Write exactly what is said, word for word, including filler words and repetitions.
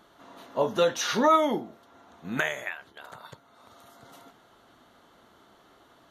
of the true man.